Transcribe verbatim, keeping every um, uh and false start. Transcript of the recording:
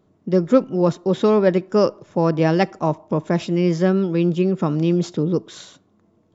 the group was also ridiculed for their lack of professionalism ranging from names to looks